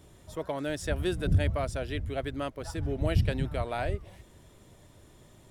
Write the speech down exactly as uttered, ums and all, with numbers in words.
soit qu'on a un service de train passager le plus rapidement possible, au moins jusqu'à New Carlisle.